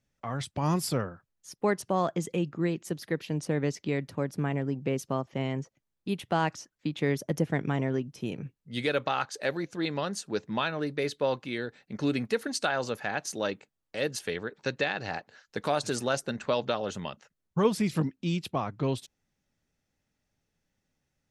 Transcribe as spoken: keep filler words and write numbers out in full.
our sponsor. Sportsball is a great subscription service geared towards minor league baseball fans. Each box features a different minor league team. You get a box every three months with minor league baseball gear, including different styles of hats like Ed's favorite, the dad hat. The cost is less than twelve dollars a month. Proceeds from each box goes to